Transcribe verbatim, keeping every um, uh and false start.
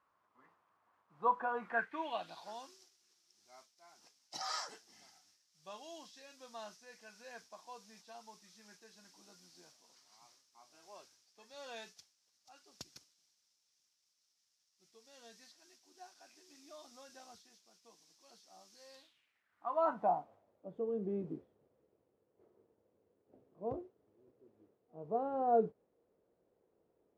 זו קריקטורה, נכון? ברור שאין במעשה כזה פחות מ-תשע מאות תשעים ותשע נקודות מזויפות. עבירות. זאת אומרת, אל תוסיף. זאת אומרת, יש כאן נקודה אחת למיליון, לא יודע מה שיש בה טוב, אבל כל השאר זה אוונטה, מה שאומרים ביידיש. נכון? אבל